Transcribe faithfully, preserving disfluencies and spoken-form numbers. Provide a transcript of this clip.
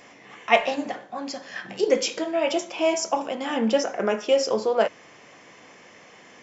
I end up on I eat the chicken right just tears off and then I'm just my tears also like